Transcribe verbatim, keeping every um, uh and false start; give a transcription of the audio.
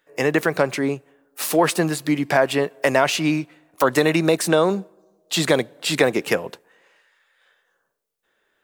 in a different country, forced in this beauty pageant, and now she, if her identity makes known, she's gonna, she's gonna get killed.